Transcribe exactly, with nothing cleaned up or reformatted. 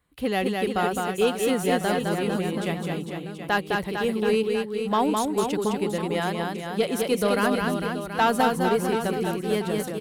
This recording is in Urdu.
کھلاڑی کے پاس ایک سے زیادہ گھوڑے ہونے چاہیے تاکہ تھکے ہوئے ماؤنٹس کو چکوں کے درمیان یا اس کے دوران تازہ گھوڑے سے تبدیل کیا جا سکے۔